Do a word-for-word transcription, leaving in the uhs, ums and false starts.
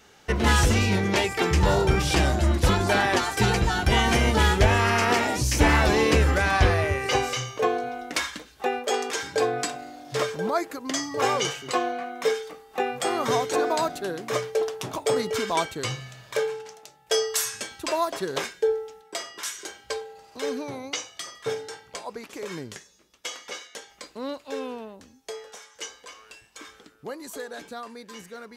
Let me see you make a motion to that tune, and then you rise, Sally, rise. Make a motion. Oh, Timothy. Call me Timothy. Timothy. Mm-hmm. I'll be kidding me. Mm-mm. When you say that town meeting's gonna be